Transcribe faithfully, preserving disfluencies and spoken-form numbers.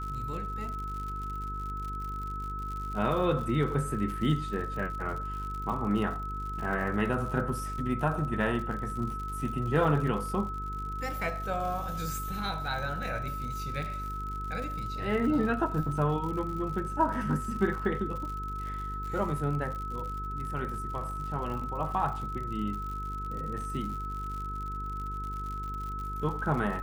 Di volpe? Oh, oddio, questo è difficile, cioè, mamma mia, eh, mi hai dato tre possibilità, ti direi, perché si, si tingevano di rosso? Perfetto, giusta, dai, non era difficile, era difficile. E no? In realtà pensavo, non, non pensavo che fosse per quello, però mi sono detto, di solito si pasticciavano un po' la faccia, quindi eh, sì. Tocca a me.